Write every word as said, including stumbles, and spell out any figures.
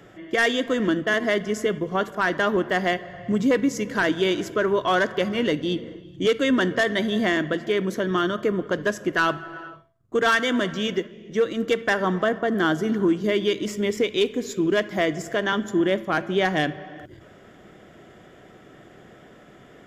क्या ये कोई मंत्र है जिससे बहुत फ़ायदा होता है? मुझे भी सिखाइए। इस पर वो औरत कहने लगी, ये कोई मंत्र नहीं है बल्कि मुसलमानों के मुक़द्दस किताब कुरान मजीद जो इनके पैगंबर पर नाजिल हुई है, ये इसमें से एक सूरत है जिसका नाम सूरह फातिहा है।